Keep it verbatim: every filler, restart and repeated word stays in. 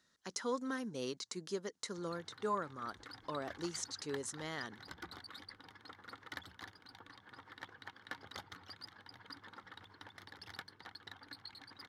I told my maid to give it to Lord Dorimont, or at least to his man.